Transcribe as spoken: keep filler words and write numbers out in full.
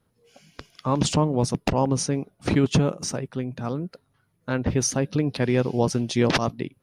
Armstrong was a promising future cycling talent, and his cycling career was in jeopardy.